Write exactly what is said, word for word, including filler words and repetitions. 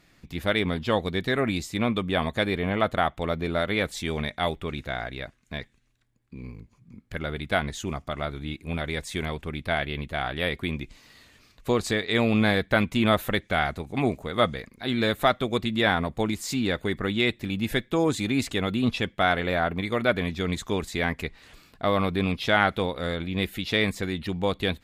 Ti faremo il gioco dei terroristi, non dobbiamo cadere nella trappola della reazione autoritaria. Eh, per la verità nessuno ha parlato di una reazione autoritaria in Italia e quindi forse è un tantino affrettato. Comunque, vabbè, il Fatto Quotidiano, polizia, quei proiettili difettosi rischiano di inceppare le armi. Ricordate nei giorni scorsi anche avevano denunciato eh, l'inefficienza dei giubbotti